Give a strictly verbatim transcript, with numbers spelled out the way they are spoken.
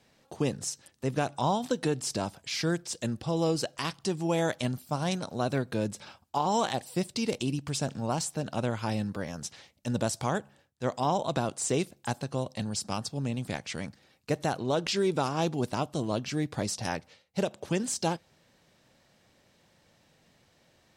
Quince. They've got all the good stuff, shirts and polos, activewear, and fine leather goods, all at fifty to eighty percent less than other high-end brands. And the best part? They're all about safe, ethical, and responsible manufacturing. Get that luxury vibe without the luxury price tag. Hit up quince dot com.